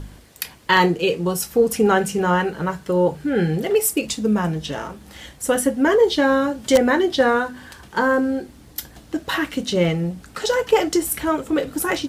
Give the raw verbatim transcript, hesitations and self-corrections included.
and it was fourteen ninety-nine, and I thought, hmm, let me speak to the manager. So I said, manager, dear manager, um, the packaging, could I get a discount from it? Because I actually